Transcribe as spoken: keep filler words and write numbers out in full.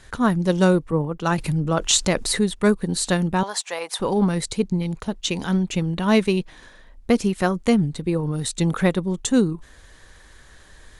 climbed the low, broad, lichen-blotched steps whose broken stone balustrades were almost hidden in clutching, untrimmed ivy, Betty felt them to be almost incredible too.